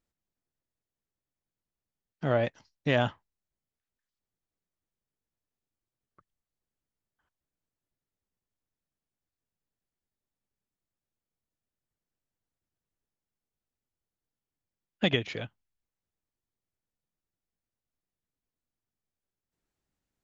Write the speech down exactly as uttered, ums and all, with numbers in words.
All right. Yeah. I get you.